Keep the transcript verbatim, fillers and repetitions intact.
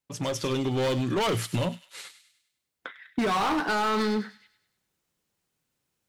Meisterin geworden, läuft, ne? Ja, ähm,